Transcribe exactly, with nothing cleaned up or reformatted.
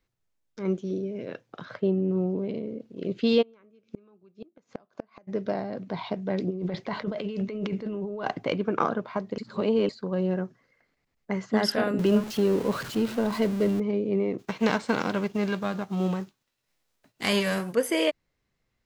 عندي أخين و في يعني عندي اتنين موجودين، بس أكتر حد ب باحب يعني بارتاح له بقى جدًا، جدًا وهو تقريبًا أقرب حد ليّا أخويا هي الصغيّرة، بس ما عارفة شاء الله. بنتي وأختي فاحب إن هي يعني إحنا أصلًا أقرب اتنين لبعض عمومًا. أيوه بُصّي